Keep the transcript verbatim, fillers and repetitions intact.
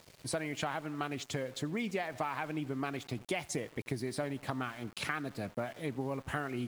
something which I haven't managed to, to read yet, but I haven't even managed to get it because it's only come out in Canada, but it will apparently